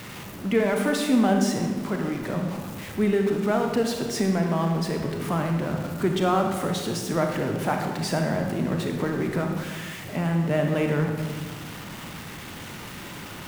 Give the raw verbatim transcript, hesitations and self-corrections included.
During our first few months in Puerto Rico, we lived with relatives, but soon my mom was able to find a good job, first as director of the faculty center at the University of Puerto Rico, and then later